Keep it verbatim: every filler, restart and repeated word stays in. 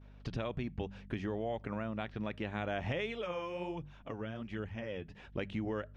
to tell people, because you were walking around acting like you had a halo around your head, like you were